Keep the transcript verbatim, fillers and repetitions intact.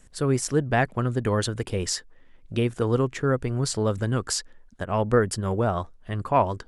So he slid back one of the doors of the case, gave the little chirruping whistle of the knooks that all birds know well, and called,